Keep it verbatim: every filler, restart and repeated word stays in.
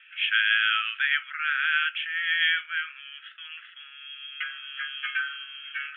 Shall they wretched will move on phone?